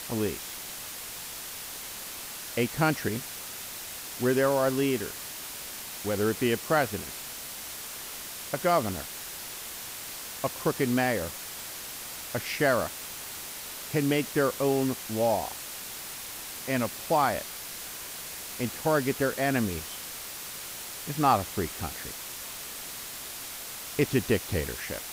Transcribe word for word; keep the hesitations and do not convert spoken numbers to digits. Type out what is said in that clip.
Elite. A country where there are leaders, whether it be a president, a governor, a crooked mayor, a sheriff, can make their own law and apply it and target their enemies, is not a free country. It's a dictatorship.